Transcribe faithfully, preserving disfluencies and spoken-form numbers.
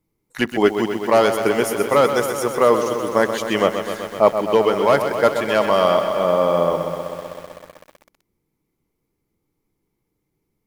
клипове, които правят, стремя се да правят. Днес не съм правил, защото знаех, че ще има а, подобен лайв, така че няма... А...